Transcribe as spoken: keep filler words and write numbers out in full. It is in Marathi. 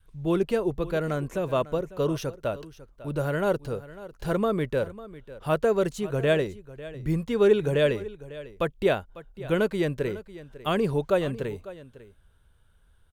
बोलक्या उपकरणांचा वापर करू शकतात, उदाहरणार्थ थर्मामीटर, हातावरची घड्याळे, भिंतीवरील घड्याळे, पट्ट्या, गणकयंत्रे आणि होकायंत्रे.